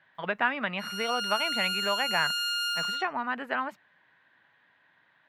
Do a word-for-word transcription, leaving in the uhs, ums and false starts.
הרבה פעמים אני אחזיר לו דברים שאני אגיד לו, רגע, אני חושבת שהמועמד הזה לא מספיק